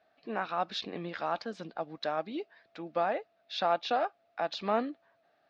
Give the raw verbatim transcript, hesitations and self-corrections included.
Die Vereinigten Arabischen Emirate sind Abu Dhabi, Dubai, Schardscha, Adschman